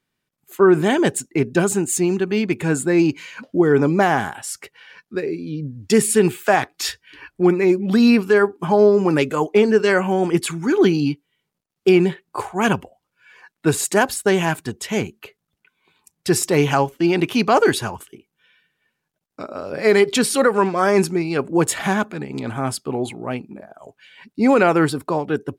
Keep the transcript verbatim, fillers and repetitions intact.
For them, it's it doesn't seem to be, because they wear the mask. They disinfect when they leave their home, when they go into their home. It's really incredible the steps they have to take to stay healthy and to keep others healthy. Uh, and it just sort of reminds me of what's happening in hospitals right now. You and others have called it the